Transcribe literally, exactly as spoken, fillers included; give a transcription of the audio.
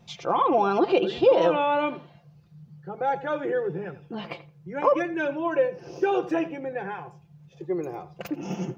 Strong one. Look at you. On him. Come back over here with him. Look. You ain't oh. getting no more than. Don't take him in the house. Stick him in the house.